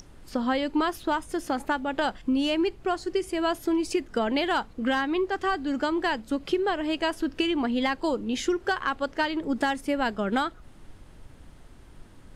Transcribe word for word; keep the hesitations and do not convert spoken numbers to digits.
सहयोगमा स्वास्थ्य संस्थाबाट नियमित प्रसूति सेवा सुनिश्चित गर्ने र ग्रामीण तथा दुर्गमका जोखिममा रहेका सुत्केरी महिलाको निशुल्क आपतकालीन उद्धार सेवा गर्न